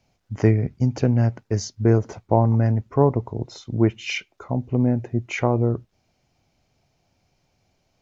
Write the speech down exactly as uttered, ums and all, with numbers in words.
The Internet is built upon many protocols which complement each other.